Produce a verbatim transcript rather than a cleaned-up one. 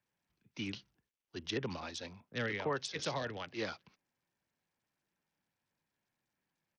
delegitimizing there we the go. court system. It's a hard one. Yeah.